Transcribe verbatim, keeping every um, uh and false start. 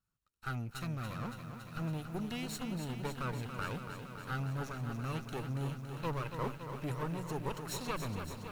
आं चेन्नाइआव आंनि उन्दै समनि बेटारनिफ्राय आं मोजां मोननाय केकनि फ्लेभारखौ बिहरनो जोबोद खुसि जादोंमोन।